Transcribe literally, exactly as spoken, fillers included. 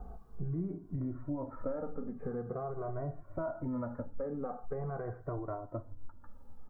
Lì gli fu offerto di celebrare la messa in una cappella appena restaurata.